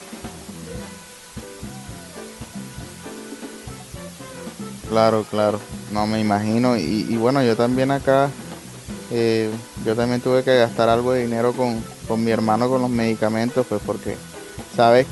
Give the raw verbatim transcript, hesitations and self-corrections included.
Claro, claro. No me imagino. Y, y bueno, yo también acá, eh, yo también tuve que gastar algo de dinero con, con mi hermano con los medicamentos, pues porque sabes